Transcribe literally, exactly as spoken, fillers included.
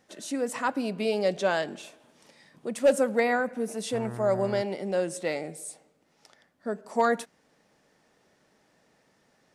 She was happy being a judge, which was a rare position for a woman in those days. Her court